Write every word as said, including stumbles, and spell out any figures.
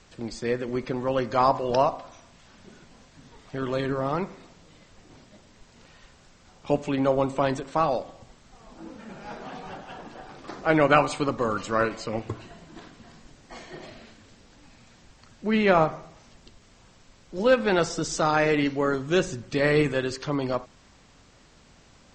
He said that we can really gobble up here later on. Hopefully no one finds it foul. I know that was for the birds, right? So we uh, live in a society where this day that is coming up